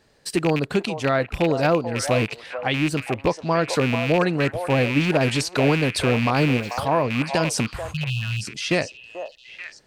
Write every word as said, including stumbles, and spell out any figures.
to go in the cookie jar, I'd pull it out, and it was like, I use them for bookmarks, or in the morning right before I leave, I just go in there to remind me, like, Carl, you've done some pretty amazing shit.